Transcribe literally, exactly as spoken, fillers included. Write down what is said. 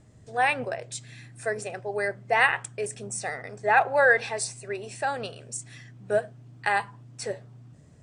language. For example, where bat is concerned, that word has three phonemes: b, a, t.